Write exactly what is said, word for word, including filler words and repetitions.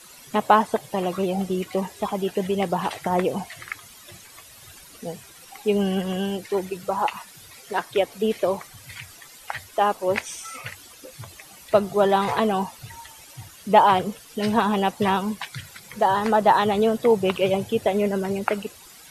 napasok talaga yan dito. Saka dito binabaha tayo. Yan. Yung tubig baha naakyat dito. Tapos pag walang ano daan, nanghahanap ng daan, madaanan yung tubig. Ayan, kita nyo naman yung tagit